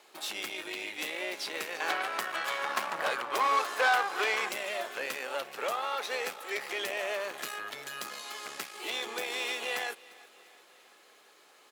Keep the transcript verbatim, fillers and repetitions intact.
Чивый вечер, как будто бы не было прожитых лет, и мы не